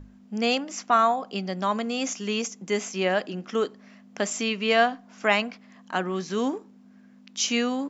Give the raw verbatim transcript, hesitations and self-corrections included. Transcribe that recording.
names found in the nominees' list this year include Percival Frank Aroozoo, Chew